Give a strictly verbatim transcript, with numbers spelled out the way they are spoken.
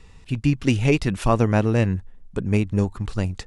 He deeply hated Father Madeleine, but made no complaint.